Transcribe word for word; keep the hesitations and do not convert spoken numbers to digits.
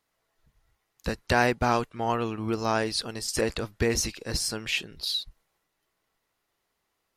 The Tiebout model relies on a set of basic assumptions.